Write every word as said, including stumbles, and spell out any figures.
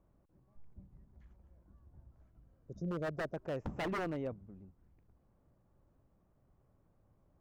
Почему вода такая соленая, блин?